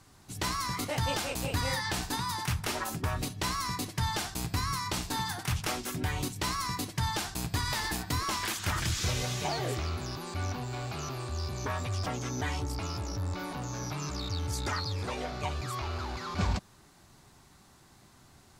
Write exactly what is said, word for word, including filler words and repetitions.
Exchanging minds. Stop playing games.